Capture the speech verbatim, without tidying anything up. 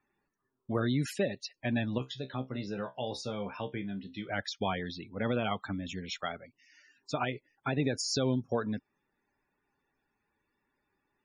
where you fit, and then look to the companies that are also helping them to do X, Y, or Z, whatever that outcome is you're describing. So I, I think that's so important.